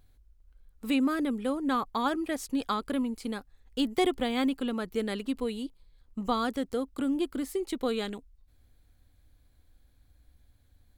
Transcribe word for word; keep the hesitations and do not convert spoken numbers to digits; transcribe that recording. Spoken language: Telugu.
విమానంలో నా ఆర్మ్ రెస్ట్ని ఆక్రమించిన ఇద్దరు ప్రయాణీకుల మధ్య నలిగిపోయి, బాధతో క్రుంగి కృశించిపోయాను.